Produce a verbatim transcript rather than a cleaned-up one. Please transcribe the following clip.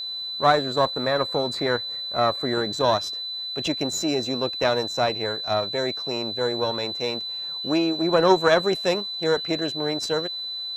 risers off the manifolds here uh, for your exhaust. But you can see as you look down inside here, uh, very clean, very well maintained. We, we went over everything here at Peters Marine Service.